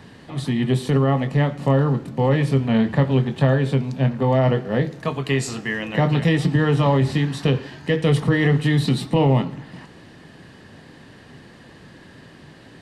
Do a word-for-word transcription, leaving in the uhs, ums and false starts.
So you just sit around the campfire with the boys and a couple of guitars and, and go at it, right? A couple of cases of beer in there. A couple of cases of beers always seems to get those creative juices flowing.